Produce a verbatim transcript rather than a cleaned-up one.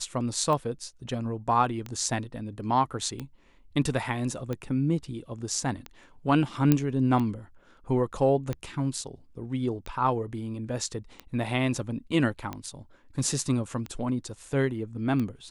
from the Soviets, the general body of the Senate and the democracy, into the hands of a committee of the Senate, one hundred in number, who were called the Council, the real power being invested in the hands of an inner council, consisting of from twenty to thirty of the members.